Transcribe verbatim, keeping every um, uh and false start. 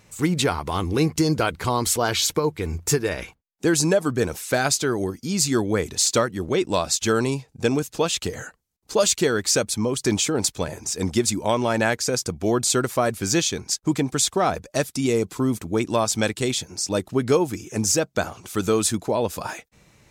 Free job on linkedin.com slash spoken today. There's never been a faster or easier way to start your weight loss journey than with PlushCare. PlushCare accepts most insurance plans and gives you online access to board-certified physicians who can prescribe F D A-approved weight loss medications like Wegovy and Zepbound for those who qualify.